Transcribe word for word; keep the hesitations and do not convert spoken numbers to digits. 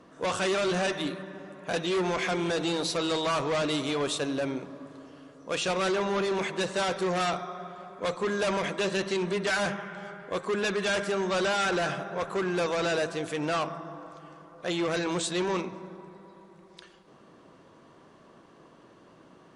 وخير الهدي هدي محمد صلى الله عليه وسلم، وشر الأمور محدثاتها، وكل محدثة بدعة، وكل بدعة ضلالة، وكل ضلالة في النار. أيها المسلمون،